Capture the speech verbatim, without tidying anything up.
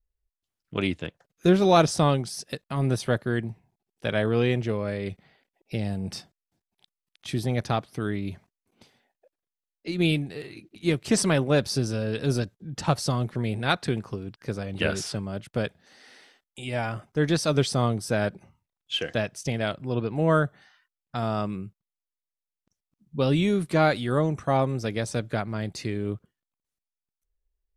What do you think? There's a lot of songs on this record that I really enjoy, and choosing a top three. I mean, you know, "Kissing My Lips" is a is a tough song for me not to include because I enjoy yes. it so much. But yeah, there are just other songs that sure. that stand out a little bit more. Um, well, you've got your own problems. I guess I've got mine too.